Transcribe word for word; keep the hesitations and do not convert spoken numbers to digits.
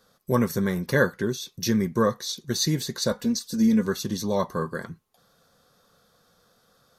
One of the main characters, Jimmy Brooks, receives acceptance to the university's law program.